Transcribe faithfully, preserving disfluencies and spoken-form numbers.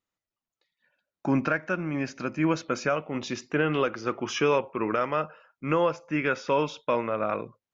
Contracte administratiu especial consistent en l'execució del programa No estigues sols pel Nadal.